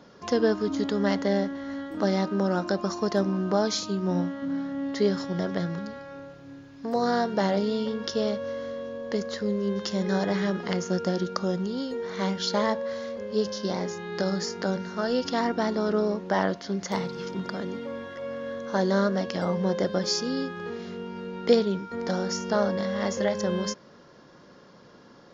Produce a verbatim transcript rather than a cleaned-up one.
تا به وجود اومده باید مراقب خودمون باشیم و توی خونه بمونیم. ما هم برای اینکه بتونیم کنار هم عزاداری کنیم هر شب یکی از داستان‌های کربلا رو براتون تعریف میکنیم. حالا مگه آماده باشید بریم داستان حضرت مصطفی